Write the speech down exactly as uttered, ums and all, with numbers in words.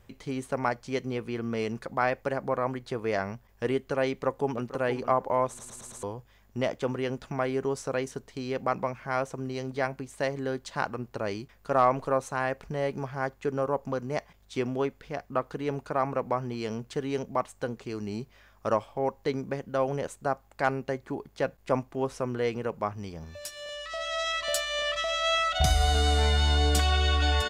thìสมาชิกเนวิลเมนกับใบประบรมริจเวียงเรียตรีประกุมอันตรีออบอสเนจมเรียงทำไมรูสไรสุธีบานบังฮาสำเนียงยังพิเศษเลยชาดนตรีกรอมครอสายพเนกมหาจุนรบเมือเนเจียมวยแพะดอกเรียมกรอมระบเนียงเชียงบัดสตังคิวนี้เราโหดติงเบดดงเนสดับกันแต่จุจัดจำปัวสำเลงระบเนียง